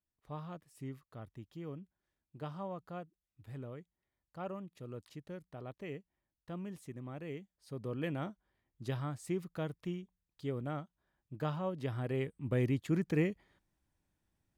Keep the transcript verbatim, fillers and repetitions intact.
ᱯᱷᱟᱦᱟᱫᱽ ᱥᱤᱵᱽᱠᱟᱨᱛᱷᱤᱠᱮᱭᱚᱱ ᱜᱟᱦᱟᱣ ᱟᱠᱟᱫ ᱵᱷᱮᱞᱟᱭᱠᱟᱨᱚᱱ ᱪᱚᱞᱚᱛ ᱪᱤᱛᱟᱹᱨ ᱛᱟᱞᱟᱛᱮ ᱛᱟᱢᱤᱞ ᱥᱤᱱᱮᱢᱟ ᱨᱮᱭ ᱥᱚᱫᱚᱨ ᱞᱮᱱᱟ, ᱡᱟᱦᱟᱸ ᱥᱤᱵᱽᱠᱟᱨᱛᱷᱤᱠᱮᱭᱚᱱᱟᱜ ᱜᱟᱦᱟᱣ, ᱡᱟᱦᱟᱸᱨᱮ ᱵᱟᱹᱭᱨᱤ ᱪᱩᱨᱤᱛ ᱨᱮ